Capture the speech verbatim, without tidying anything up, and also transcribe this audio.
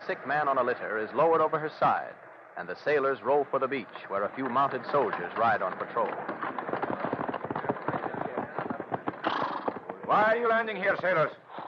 sick man on a litter is lowered over her side, and the sailors row for the beach, where a few mounted soldiers ride on patrol. Why are you landing here, sailors?